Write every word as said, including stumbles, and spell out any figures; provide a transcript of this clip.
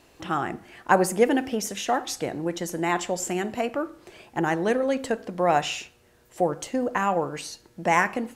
time. I was given a piece of shark skin, which is a natural sandpaper, and I literally took the brush for two hours back and